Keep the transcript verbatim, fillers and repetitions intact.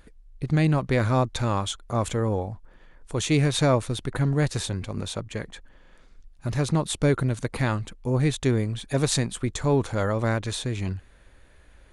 It may not be a hard task, after all, for she herself has become reticent on the subject, and has not spoken of the Count or his doings ever since we told her of our decision.